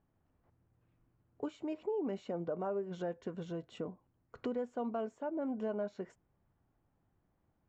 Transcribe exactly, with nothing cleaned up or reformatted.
Uśmiechnijmy się do małych rzeczy w życiu, które są balsamem dla naszych serc.